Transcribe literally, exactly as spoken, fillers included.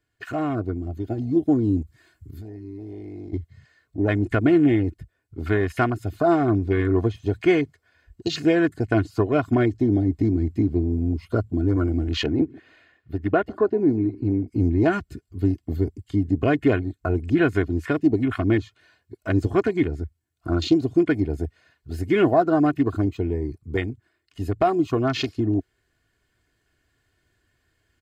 ומעבירה יורואים, ואולי מתאמנת, ושמה שפם, ולובש ג'קט. יש איזה ילד קטן שצורח מה איתי, מה איתי, מה איתי, והוא מושקט מלא מלא מלא שנים. ודיברתי קודם עם, עם, עם ליאת, ו, ו, כי דיברה איתי על, על גיל הזה, ונזכרתי בגיל חמש. אני זוכר את הגיל הזה. האנשים זוכרים את הגיל הזה. וזה גיל נורא דרמטי בחיים של בן, כי זה פעם ראשונה שכאילו,